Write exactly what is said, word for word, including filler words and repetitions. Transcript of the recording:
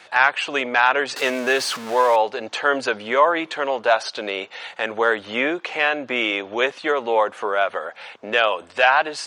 actually matters in this world in terms of your eternal destiny and where you can be with your Lord forever. No, that is